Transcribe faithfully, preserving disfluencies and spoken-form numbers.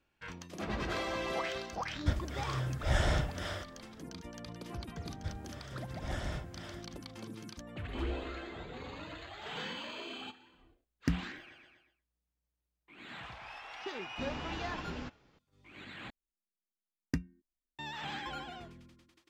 Good for you.